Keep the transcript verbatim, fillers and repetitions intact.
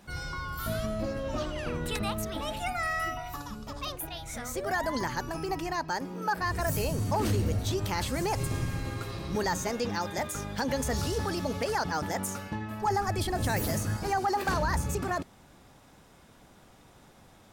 See you next week. Thank you, Mom! Thanks, Rachel. Siguradong lahat ng pinaghirapan makakarating only with GCash Remit. Mula sending outlets hanggang sa libo-libong payout outlets, walang additional charges, kaya walang bawas. Sigurado